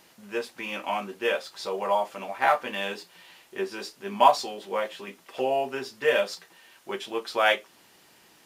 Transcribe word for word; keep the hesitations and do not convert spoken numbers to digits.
this being on the disc. So what often will happen is, is this, the muscles will actually pull this disc, which looks like